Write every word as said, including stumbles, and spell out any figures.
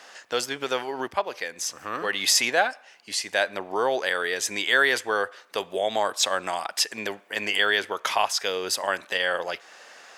Those are the people that were Republicans. Mm-hmm. Where do you see that? You see that in the rural areas, in the areas where the Walmarts are not, in the in the areas where Costco's aren't there. Like